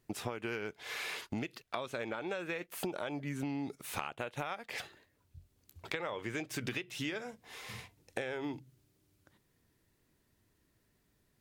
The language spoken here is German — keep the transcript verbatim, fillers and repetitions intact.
uns heute mit auseinandersetzen an diesem Vatertag. Genau, wir sind zu dritt hier. Ähm,